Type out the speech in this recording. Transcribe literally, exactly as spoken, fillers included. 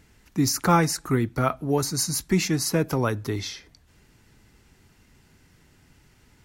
The skyscraper was a suspicious satellite dish.